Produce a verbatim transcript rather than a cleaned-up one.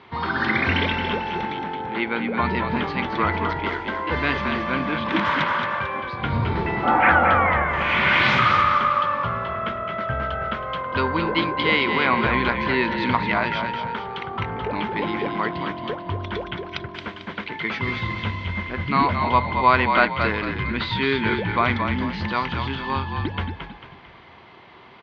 Even iemand heeft net geen karakterspier. Ja, Benjamin is wel een dus. The Winding Day, ouais, on a eu la clé du mariage. Donc, on peut leave the party. Quelque chose. Maintenant, on va pouvoir aller battre euh, monsieur le Prime Minister. Je vais juste voir.